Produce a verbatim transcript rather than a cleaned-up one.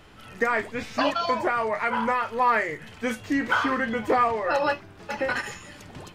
Guys, just shoot the tower. I'm not lying. Just keep shooting the tower. Oh my God.